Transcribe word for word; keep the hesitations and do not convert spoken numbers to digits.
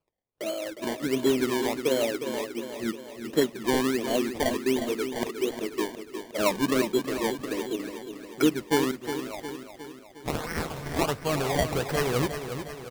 Uh, even being in the like that, you, you take the journey and all you try to do, but it's not different. Uh, he made a difference yesterday. Good to see you. What a fun to watch that play.